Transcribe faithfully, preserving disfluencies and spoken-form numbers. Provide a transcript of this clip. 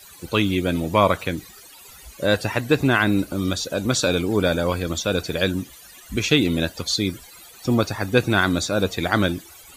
طيبا مباركا. تحدثنا عن المسألة الأولى لا وهي مسألة العلم بشيء من التفصيل، ثم تحدثنا عن مسألة العمل